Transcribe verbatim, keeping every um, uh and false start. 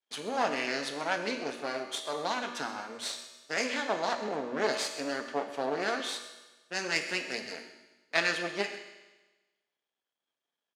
One is, when I meet with folks, a lot of times, they have a lot more risk in their portfolios than they think they do. And as we get